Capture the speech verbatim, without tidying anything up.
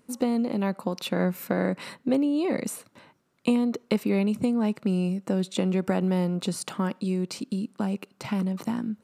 has been in our culture for many years. And if you're anything like me, those gingerbread men just taunt you to eat like ten of them.